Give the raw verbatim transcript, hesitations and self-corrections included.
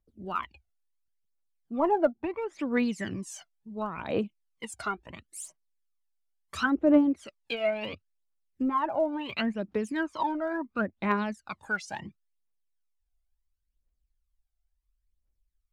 why. One of the biggest reasons why is confidence. Confidence is not only as a business owner, but as a person.